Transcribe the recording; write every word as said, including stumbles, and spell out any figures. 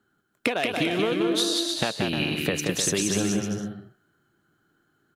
G'day humans, happy festive season.